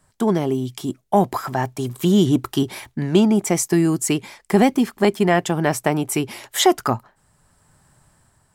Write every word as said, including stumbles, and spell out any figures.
Tunelíky, obchvaty, výhybky, mini cestujúci, kvety v kvetináčoch na stanici, všetko.